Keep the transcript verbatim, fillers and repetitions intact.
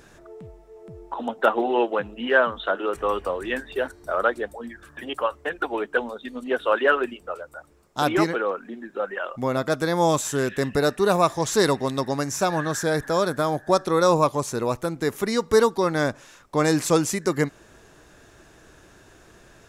¿Cómo estás, Hugo? Buen día, un saludo a toda tu audiencia. La verdad que muy, muy contento porque estamos haciendo un día soleado y lindo acá. Ah, Frío, tiene... pero lindo y soleado. Bueno, acá tenemos eh, temperaturas bajo cero. Cuando comenzamos, no sé, a esta hora estábamos cuatro grados bajo cero. Bastante frío, pero con, eh, con el solcito que...